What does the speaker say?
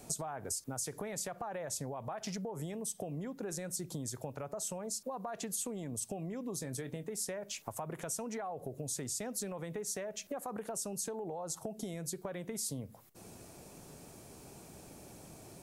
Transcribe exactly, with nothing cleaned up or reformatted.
vagas. Na sequência, aparecem o abate de bovinos, com mil trezentos e quinze contratações, o abate de suínos, com mil duzentos e oitenta e sete, a fabricação de álcool, com seiscentos e noventa e sete e a fabricação de celulose, com quinhentos e quarenta e cinco.